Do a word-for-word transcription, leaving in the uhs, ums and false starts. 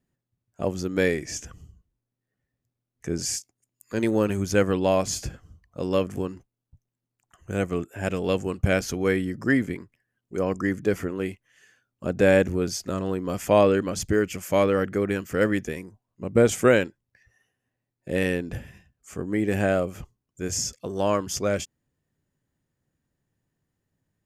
I was amazed. Because anyone who's ever lost a loved one, ever had a loved one pass away, you're grieving. We all grieve differently. My dad was not only my father, my spiritual father. I'd go to him for everything. My best friend. And for me to have this alarm slash